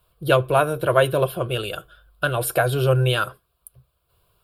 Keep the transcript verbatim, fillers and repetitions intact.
I el pla de treball de la família, en els casos on n'hi ha.